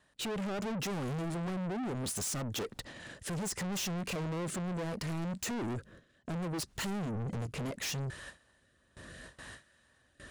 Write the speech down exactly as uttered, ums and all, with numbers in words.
She had hardly joined even when William was the subject, for his commission came all from the right hand too, and there was pain in the connection.